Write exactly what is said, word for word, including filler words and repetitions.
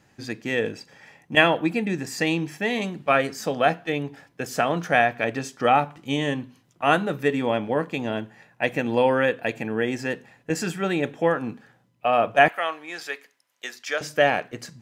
music is. Now we can do the same thing by selecting the soundtrack I just dropped in on the video I'm working on. I can lower it, I can raise it. This is really important. Uh, background music is just that. It's